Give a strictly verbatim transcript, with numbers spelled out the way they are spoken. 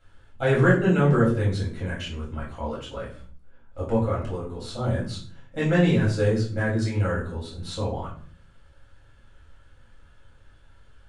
I have written a number of things in connection with my college life, a book on political science, and many essays, magazine articles, and so on.